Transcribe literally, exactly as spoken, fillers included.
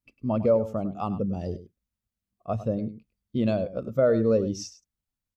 my girlfriend under me. I think, you know, at the very least,